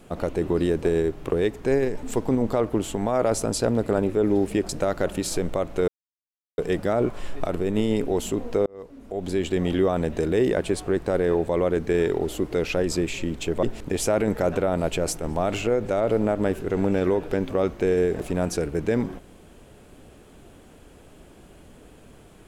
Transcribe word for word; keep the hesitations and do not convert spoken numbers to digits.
categorie de proiecte. Făcând un calcul sumar, asta înseamnă că la nivelul fiecare, dacă ar fi să se împartă egal, ar veni o sută optzeci de milioane de lei. Acest proiect are o valoare de o sută șaizeci și ceva. Deci s-ar încadra în această marjă, dar n-ar mai rămâne loc pentru alte finanțări. Vedem